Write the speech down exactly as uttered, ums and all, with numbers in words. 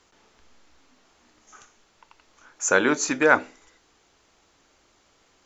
салют себя